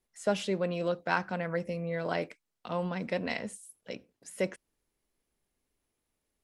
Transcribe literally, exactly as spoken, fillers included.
especially when you look back on everything, you're like, oh my goodness, like six